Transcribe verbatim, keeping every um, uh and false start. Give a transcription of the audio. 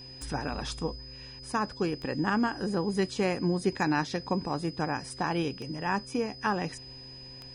stvaralaštvu. Sat koji je pred nama zauzeće muzika našeg kompozitora starije generacije Aleksandra